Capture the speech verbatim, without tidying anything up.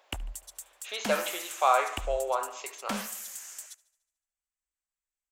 three seven three five four one six nine.